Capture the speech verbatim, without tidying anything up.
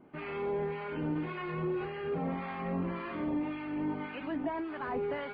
It was then that I first